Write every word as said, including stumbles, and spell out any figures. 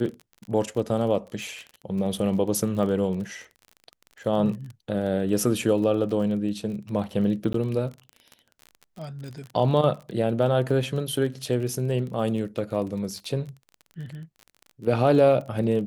borç batağına batmış. Ondan sonra babasının haberi olmuş. Şu an e, yasa dışı yollarla da oynadığı için mahkemelik bir durumda. Anladım. Ama yani ben arkadaşımın sürekli çevresindeyim aynı yurtta kaldığımız için. Hı hı. Ve hala hani